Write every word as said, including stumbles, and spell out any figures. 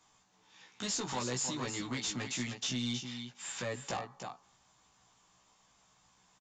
Please look for Lassie when you reach Macritchie Viaduct.